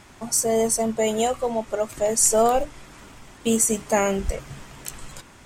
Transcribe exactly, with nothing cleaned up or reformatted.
Se desempeñó como profesor visitante.